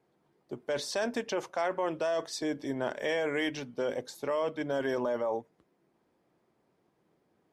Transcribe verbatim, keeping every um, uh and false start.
The percentage of carbon dioxide in the air reached the extraordinary level.